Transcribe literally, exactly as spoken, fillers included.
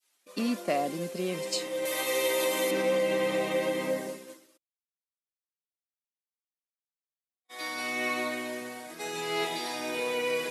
Итая Дмитриевич.